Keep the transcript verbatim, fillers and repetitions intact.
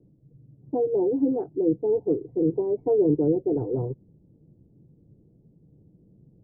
細佬喺鴨脷洲紅盛街收養咗一隻流浪